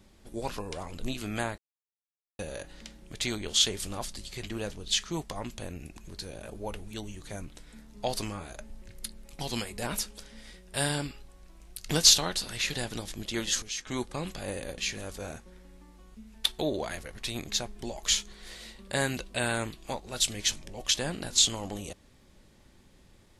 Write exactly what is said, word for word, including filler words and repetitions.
water around, and even make uh, material safe enough that you can do that with a screw pump, and with a water wheel you can automate automate that. Um, let's start. I should have enough materials for a screw pump. I uh, should have uh, oh I have everything except blocks. And um, well, let's make some blocks then. That's normally